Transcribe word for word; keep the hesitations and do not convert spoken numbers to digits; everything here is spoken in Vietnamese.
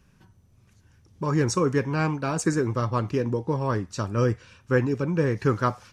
Bảo hiểm xã hội Việt Nam đã xây dựng và hoàn thiện bộ câu hỏi trả lời về những vấn đề thường gặp